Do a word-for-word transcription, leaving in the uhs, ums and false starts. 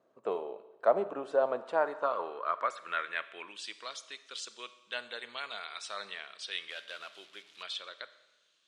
Tuh, kami berusaha mencari tahu apa sebenarnya polusi plastik tersebut dan dari mana asalnya, sehingga dana publik masyarakat